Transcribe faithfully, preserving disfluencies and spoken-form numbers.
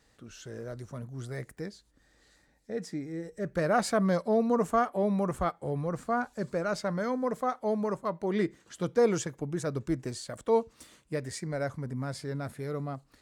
τους ε, ραδιοφωνικούς δέκτες. Έτσι, ε, επεράσαμε όμορφα, όμορφα, όμορφα, επεράσαμε όμορφα, όμορφα πολύ. Στο τέλος εκπομπής θα το πείτε εσείς αυτό, γιατί σήμερα έχουμε ετοιμάσει ένα αφιέρωμα